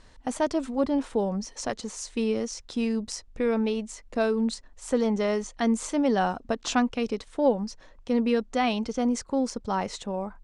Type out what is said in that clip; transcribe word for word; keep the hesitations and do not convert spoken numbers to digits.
A set of wooden forms such as spheres, cubes, pyramids, cones, cylinders, and similar but truncated forms can be obtained at any school supply store.